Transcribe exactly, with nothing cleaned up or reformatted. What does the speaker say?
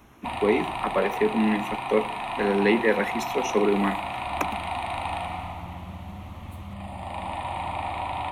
Wade apareció como un infractor de la Ley de Registro Sobrehumano.